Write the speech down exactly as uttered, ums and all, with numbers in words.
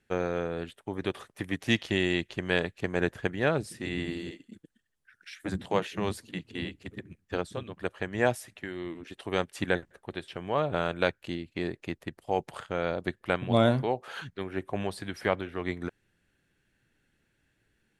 Euh, j'ai trouvé d'autres activités qui, qui m'a- qui m'allaient très bien. C'est, je faisais trois choses qui, qui, qui étaient intéressantes. Donc, la première, c'est que j'ai trouvé un petit lac à côté de chez moi, un lac qui, qui, qui était propre, euh, avec plein de monde Ouais. autour. Donc, j'ai commencé de faire du jogging